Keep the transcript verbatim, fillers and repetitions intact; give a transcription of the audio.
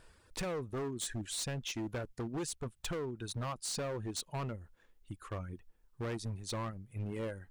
"Tell those who sent you that the wisp of tow does not sell his honor," he cried, raising his arm in the air.